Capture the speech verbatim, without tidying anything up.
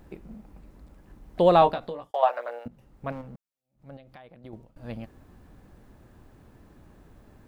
ตัวเรากับตัวละครมันมันมันยังไกลกันอยู่อะไรเงี้ย